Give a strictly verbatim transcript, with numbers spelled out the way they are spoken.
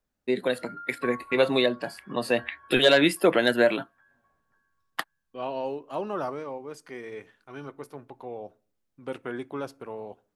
ir con expe- expectativas muy altas. No sé, ¿tú ya la has visto o planeas verla? Au- Aún no la veo, ves que a mí me cuesta un poco ver películas, pero